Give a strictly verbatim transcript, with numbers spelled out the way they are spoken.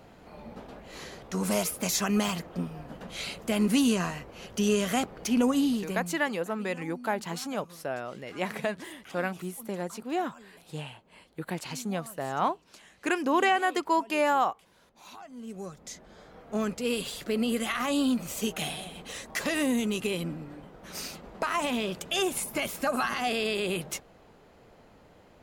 Du wirst es schon merken. Denn wir, die Reptiloiden. 까칠한 여선배를 욕할 자신이 없어요. 네, 약간 저랑 비슷해가지고요. 예, 욕할 자신이 없어요. 그럼 노래 하나 듣고 올게요. Hollywood. Und ich bin ihre einzige Königin. Bald ist es soweit.